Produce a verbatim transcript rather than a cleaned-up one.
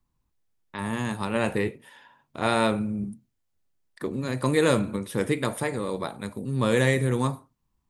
À, hóa ra là thế. À, cũng có nghĩa là sở thích đọc sách của bạn là cũng mới đây thôi đúng không?